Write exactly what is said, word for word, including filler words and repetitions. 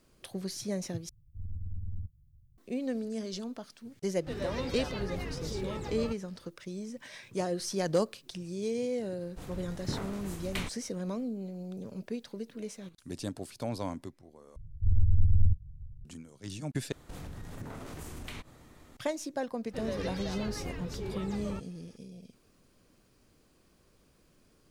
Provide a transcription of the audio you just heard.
trouve aussi un service. Une mini-région partout, des habitants et pour les associations et les entreprises. Il y a aussi ad hoc qui y est, euh, l'orientation, l'hygiène, tout ça, c'est vraiment, une, on peut y trouver tous les services. Mais tiens, profitons-en un peu pour euh, d'une région que fait. Principale compétence de la région, c'est en tout premier et, et